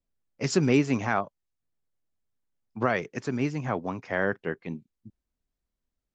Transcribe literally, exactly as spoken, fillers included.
It's amazing how, right. It's amazing how one character can